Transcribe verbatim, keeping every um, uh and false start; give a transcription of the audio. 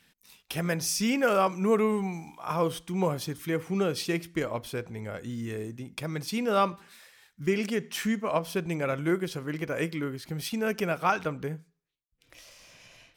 Kan man sige noget om, nu har du, du må have set flere hundrede Shakespeare-opsætninger i, i kan man sige noget om, hvilke typer opsætninger der lykkes, og hvilke der ikke lykkes? Kan man sige noget generelt om det?